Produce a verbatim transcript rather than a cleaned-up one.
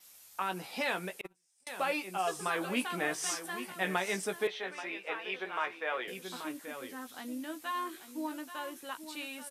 on him in spite of my weakness and my insufficiency and even my failure. Even my failure. I could have another one of those latches.